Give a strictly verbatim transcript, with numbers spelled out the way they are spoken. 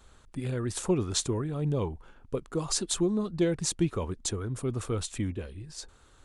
The air is full of the story, I know, but gossips will not dare to speak of it to him for the first few days.